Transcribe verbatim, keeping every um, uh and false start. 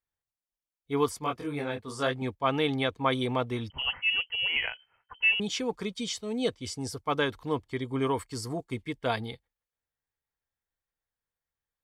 И вот смотрю я на эту заднюю панель не от моей модели. Ничего критичного нет, если не совпадают кнопки регулировки звука и питания.